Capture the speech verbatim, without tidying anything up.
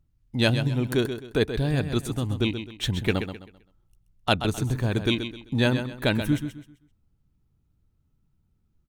ഞാൻ നിങ്ങൾക്ക് തെറ്റായ അഡ്രസ് തന്നതിൽ ക്ഷമിക്കണം. അഡ്രസ്സിന്റെ കാര്യത്തിൽ ഞാൻ കൺഫ്യൂഷൻ